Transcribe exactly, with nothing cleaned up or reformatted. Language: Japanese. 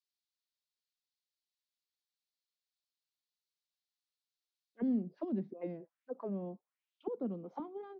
うん、そうですね。だから、どうだろうな、サンフラン